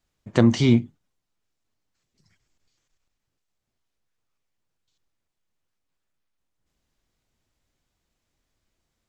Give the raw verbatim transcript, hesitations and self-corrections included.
เต็มที่